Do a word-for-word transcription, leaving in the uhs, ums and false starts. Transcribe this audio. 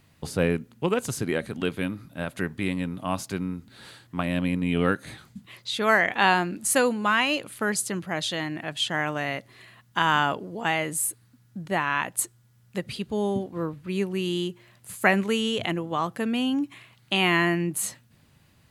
will say, well, that's a city I could live in after being in Austin, Miami, and New York? Sure. Um, so my first impression of Charlotte uh, was that the people were really friendly and welcoming, and